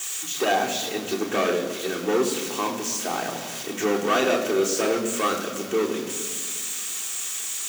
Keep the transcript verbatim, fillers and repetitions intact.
dashed into the garden in a most pompous style, and drove right up to the southern front of the building.